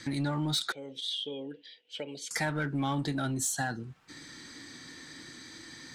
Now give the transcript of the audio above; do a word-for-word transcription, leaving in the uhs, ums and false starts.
an enormous curved sword from a scabbard mounted on his saddle.